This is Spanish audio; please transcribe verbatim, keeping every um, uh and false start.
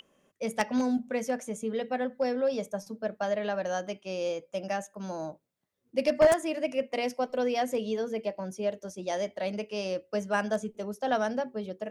está como un precio accesible para el pueblo y está súper padre, la verdad, de que tengas como, de que puedas ir de que tres, cuatro días seguidos de que a conciertos y ya de traen de que, pues, bandas, si te gusta la banda, pues yo te